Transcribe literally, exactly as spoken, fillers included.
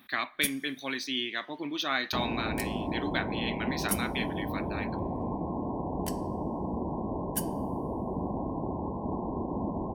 ครับเป็นเป็น policy ครับเพราะคุณผู้ชายจองมาในในรูปแบบนี้เองมันไม่สามารถเปลี่ยนเป็น refund ได้ครับ